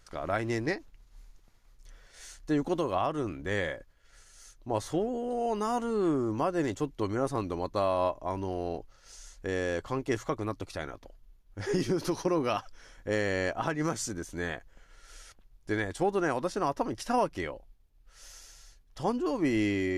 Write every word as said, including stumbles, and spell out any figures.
か、来年ね。っていうことがあるんで、まあそうなるまでにちょっと皆さんとまた、あの、えー、関係深くなっておきたいなというところが、えー、ありましてですね。でね、ちょうどね、私の頭に来たわけよ。誕生日